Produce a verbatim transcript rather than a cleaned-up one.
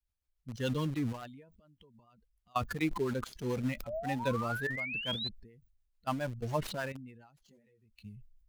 ਜਦੋਂ ਦੀਵਾਲੀਆਪਨ ਤੋਂ ਬਾਅਦ ਆਖਰੀ ਕੋਡਕ ਸਟੋਰ ਨੇ ਆਪਣੇ ਦਰਵਾਜ਼ੇ ਬੰਦ ਕਰ ਦਿੱਤੇ ਤਾਂ ਮੈਂ ਬਹੁਤ ਸਾਰੇ ਨਿਰਾਸ਼ ਚਿਹਰੇ ਵੇਖੇ।